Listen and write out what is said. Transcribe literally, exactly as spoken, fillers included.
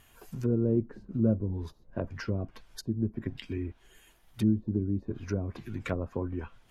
The lake's levels have dropped significantly due to the recent drought in California.